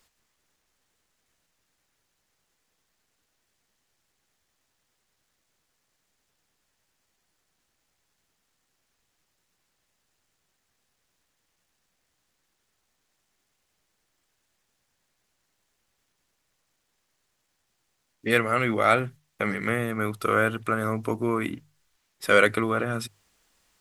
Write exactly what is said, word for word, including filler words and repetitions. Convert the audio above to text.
Mi hermano, igual. También me, me gustó haber planeado un poco y saber a qué lugares así.